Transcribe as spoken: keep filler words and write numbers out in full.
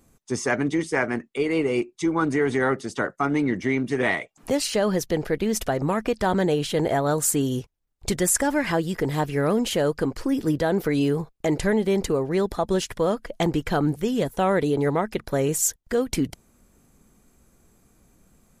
to seven two seven, eight eight eight, two one zero zero to start funding your dream today. This show has been produced by Market Domination, L L C. To discover how you can have your own show completely done for you and turn it into a real published book and become the authority in your marketplace, go to